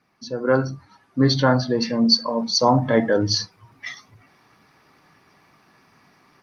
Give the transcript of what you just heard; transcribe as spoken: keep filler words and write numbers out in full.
several mistranslations of song titles.